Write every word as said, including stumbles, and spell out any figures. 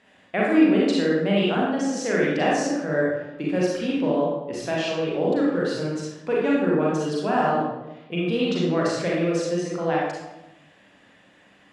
Every winter, many unnecessary deaths occur because people, especially older persons, but younger ones as well, engage in more strenuous physical activity.